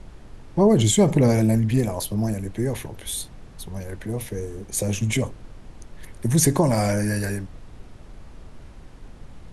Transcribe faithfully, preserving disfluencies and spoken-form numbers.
Ouais, ouais, je suis un peu la, la N B A là. En ce moment, il y a les playoffs là, en plus. En ce moment, il y a les playoffs et ça joue dur. Et vous, c'est quand là? Il y a- il y a-